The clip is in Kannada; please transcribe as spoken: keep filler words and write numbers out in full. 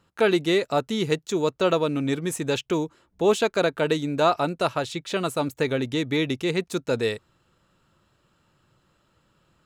ಮಕ್ಕಳಿಗೆ ಅತೀ ಹೆಚ್ಚು ಒತ್ತಡವನ್ನು ನಿರ್ಮಿಸಿದಷ್ಟೂ ಪೋಷಕರ ಕಡೆಯಿಂದ ಅಂತಹ ಶಿಕ್ಷಣ ಸಂಸ್ಥೆಗಳಿಗೆ ಬೇಡಿಕೆ ಹೆಚ್ಚುತ್ತದೆ.